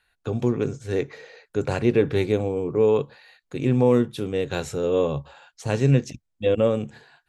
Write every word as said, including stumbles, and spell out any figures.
검붉은색 그 다리를 배경으로 그 일몰쯤에 가서 사진을 찍으면은